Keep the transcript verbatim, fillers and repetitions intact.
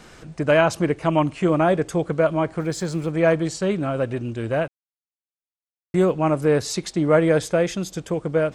Did they ask me to come on Q and A to talk about my criticisms of the A B C? No, they didn't do that. You at one of their sixty radio stations to talk about